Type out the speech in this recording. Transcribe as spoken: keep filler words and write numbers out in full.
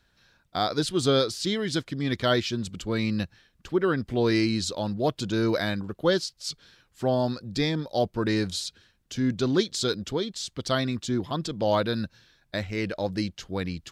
Uh, this was a series of communications between Twitter employees on what to do and requests from Dem operatives to delete certain tweets pertaining to Hunter Biden ahead of the twenty